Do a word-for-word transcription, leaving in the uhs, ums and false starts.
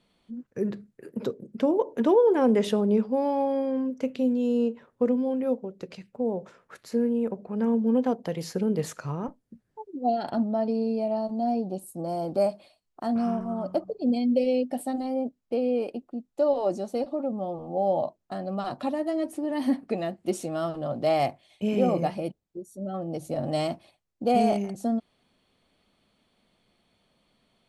ど、どう、どうなんでしょう。日本的にホルモン療法って結構普通に行うものだったりするんですか？はあんまりやらないですね。で、あの、やっぱはり年齢重ねていくと、女性ホルモンを、あの、まあ、体が作らなくなってしまうので、あ、量がええ減ってしまうんですよね。で、ええその